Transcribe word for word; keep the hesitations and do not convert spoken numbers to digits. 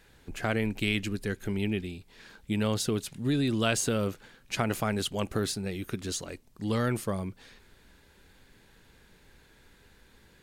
try to engage with their community, you know? So it's really less of trying to find this one person that you could just like learn from.